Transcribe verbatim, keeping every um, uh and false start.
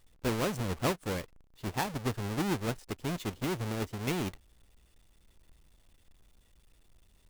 There was no help for it. She had to give him leave lest the king should hear the noise he made.